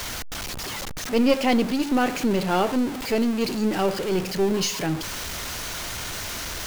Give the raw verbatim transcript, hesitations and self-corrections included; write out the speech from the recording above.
Wenn wir keine Briefmarken mehr haben, können wir ihn auch elektronisch frankieren.